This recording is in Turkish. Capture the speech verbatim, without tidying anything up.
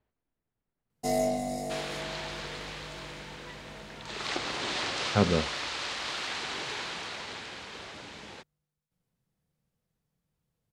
Tabii.